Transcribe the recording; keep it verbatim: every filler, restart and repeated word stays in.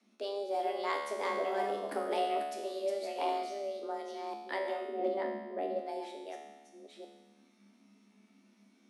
things that are not to not money come later to be used as money under, you know, regulation. Yep.